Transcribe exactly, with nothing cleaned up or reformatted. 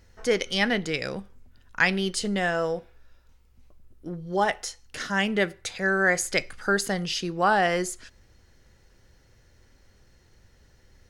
did Anna do? I need to know what kind of terroristic person she was.